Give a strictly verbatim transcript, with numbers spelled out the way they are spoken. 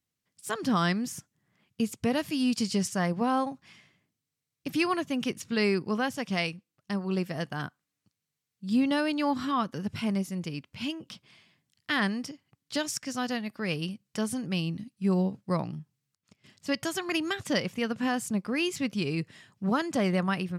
Sometimes it's better for you to just say, well, if you want to think it's blue, well, that's okay. And we'll leave it at that. You know in your heart that the pen is indeed pink. And just because I don't agree doesn't mean you're wrong. So it doesn't really matter if the other person agrees with you. One day there might even